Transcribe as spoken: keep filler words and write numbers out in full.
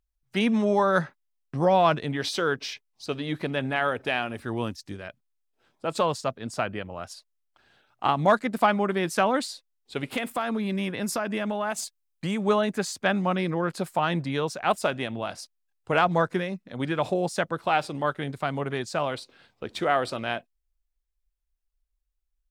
be more broad in your search so that you can then narrow it down if you're willing to do that. That's all the stuff inside the M L S. Uh, market to find motivated sellers. So if you can't find what you need inside the M L S, be willing to spend money in order to find deals outside the M L S. Put out marketing, and we did a whole separate class on marketing to find motivated sellers, like two hours on that.